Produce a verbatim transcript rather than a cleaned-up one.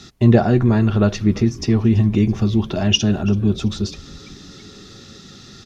In der allgemeinen Relativitätstheorie hingegen versuchte Einstein alle Bezugssysteme